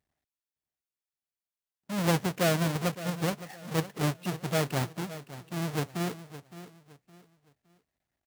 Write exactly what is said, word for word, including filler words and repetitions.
जैसे क्या है ना, मतलब ठीक है, बट एक चीज पता है क्या आपको कि जैसे